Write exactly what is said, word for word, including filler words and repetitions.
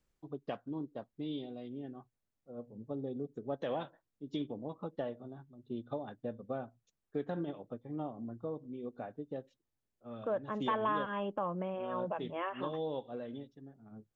ต้องไปจับนู่นจับนี่อะไรเงี้ยเนาะเออผมก็เลยรู้สึกว่าแต่ว่าจริงๆผมก็เข้าใจเขานะบางทีเขาอาจจะแบบว่าคือถ้าแมวออกไปข้างนอกมันก็มีโอกาสที่จะเอ่อเกิดอันตราน่าเสี่ยงเรียกยต่อแมเอ่อวแบบติดโรเนี้ยค่ะคอะไรเงี้ยใช่ไหมอ่า